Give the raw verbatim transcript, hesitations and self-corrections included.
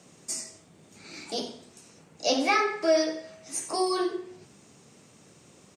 Example, school,